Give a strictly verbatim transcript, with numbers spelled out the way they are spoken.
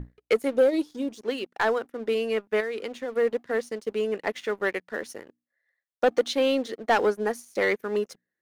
it's a very huge leap. I went from being a very introverted person to being an extroverted person. But the change that was necessary for me to